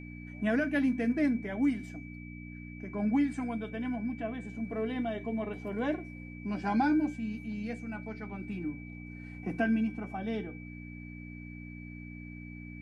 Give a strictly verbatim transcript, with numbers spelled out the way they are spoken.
Ni hablar que al intendente, a Wilson, que con Wilson cuando tenemos muchas veces un problema de cómo resolver, nos llamamos y, y es un apoyo continuo. Está el ministro Falero,